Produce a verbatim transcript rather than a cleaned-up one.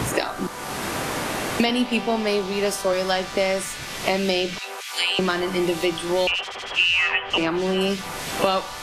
go. Many people may read a story like this and may blame on an individual, family, but